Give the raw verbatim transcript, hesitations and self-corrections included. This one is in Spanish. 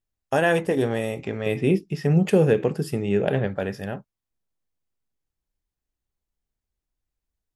Ahora, viste que me, que me decís, hice muchos deportes individuales, me parece, ¿no?